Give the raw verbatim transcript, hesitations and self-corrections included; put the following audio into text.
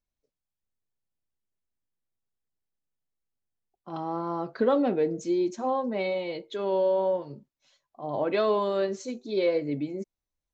아 그러면 왠지 처음에 좀 어 어려운 시기에 이제 민